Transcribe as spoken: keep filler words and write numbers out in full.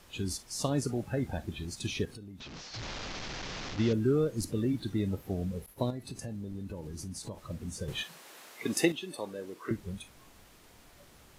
such as sizable pay packages to shift allegiance. The allure is believed to be in the form of five to ten million dollars in stock compensation, contingent on their recruitment